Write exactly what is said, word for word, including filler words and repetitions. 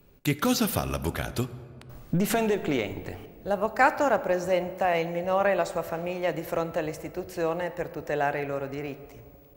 Che cosa fa l'avvocato? Difende il cliente. L'avvocato rappresenta il minore e la sua famiglia di fronte all'istituzione per tutelare i loro diritti.